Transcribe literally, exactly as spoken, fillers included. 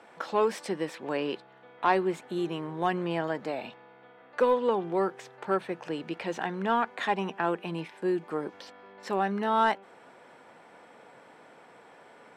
close to this weight, I was eating one meal a day. Golo works perfectly because I'm not cutting out any food groups, so I'm not